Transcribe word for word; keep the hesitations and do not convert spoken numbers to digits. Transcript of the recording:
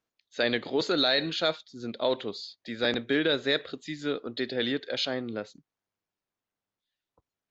Seine große Leidenschaft sind Autos, die seine Bilder sehr präzise und detailliert erscheinen lassen.